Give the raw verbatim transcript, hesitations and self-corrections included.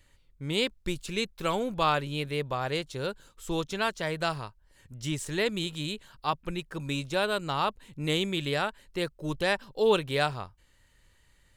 में पिछली त्र'ऊं बारियें दे बारे च सोचना चाहिदा हा जिसलै मिगी अपनी कमीजा दा नाप नेईं मिलेआ ते कुतै होर गेआ हा।